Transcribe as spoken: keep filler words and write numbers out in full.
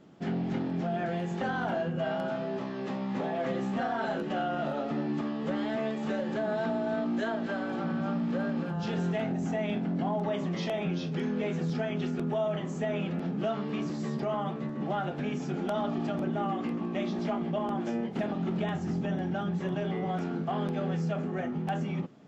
Where is the love? Where is the love? Where is the love? The love, the love. Just ain't the same, always in change. New days are strange, is the world insane? Love and peace is strong, while the peace of love we don't belong. Nations dropping bombs, chemical gases filling lungs of little ones. Ongoing suffering as the